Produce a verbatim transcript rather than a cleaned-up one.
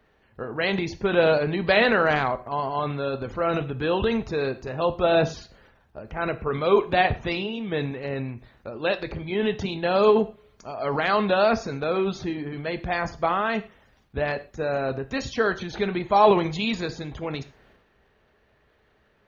Randy's put a, a new banner out on the, the front of the building to, to help us uh, kind of promote that theme and, and uh, let the community know uh, around us and those who, who may pass by that uh, that this church is going to be following Jesus in twenty